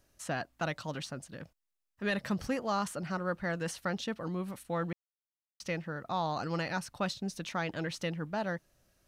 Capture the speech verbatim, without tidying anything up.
set that I called her sensitive. I'm at a complete loss on how to repair this friendship or move it forward because I don't understand her at all. And when I ask questions to try and understand her better,